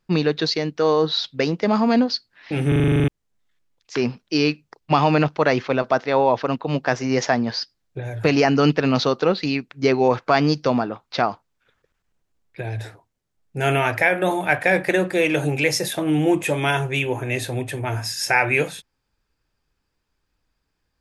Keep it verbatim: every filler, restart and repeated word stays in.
mil ochocientos veinte más o menos. Ujú. Sí, y más o menos por ahí fue la patria boba, fueron como casi diez años Claro, peleando entre nosotros y llegó España y tómalo, chao. claro. No, no, acá no, acá creo que los ingleses son mucho más vivos en eso, mucho más sabios.